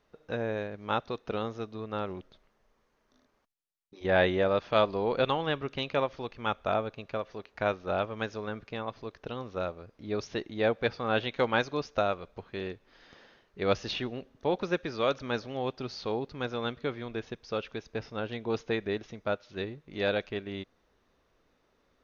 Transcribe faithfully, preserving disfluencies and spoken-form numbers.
é, mata ou transa do Naruto. E aí ela falou, eu não lembro quem que ela falou que matava, quem que ela falou que casava, mas eu lembro quem ela falou que transava. E eu se- e é o personagem que eu mais gostava, porque eu assisti um- poucos episódios, mas um ou outro solto, mas eu lembro que eu vi um desse episódio com esse personagem e gostei dele, simpatizei, e era aquele